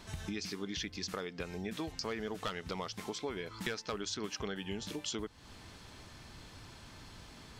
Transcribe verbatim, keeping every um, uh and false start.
Если вы решите исправить данный недуг своими руками в домашних условиях, я оставлю ссылочку на видеоинструкцию.